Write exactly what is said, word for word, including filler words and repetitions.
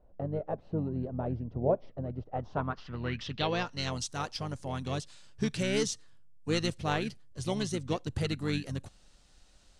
and they're absolutely amazing to watch, and they just add so much to the league. So go out now and start trying to find guys. Who cares where they've played, as long as they've got the pedigree and the